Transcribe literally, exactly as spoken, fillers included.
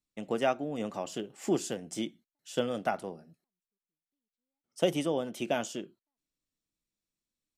国家公务员考试复审级申论大作文。这题作文的题干是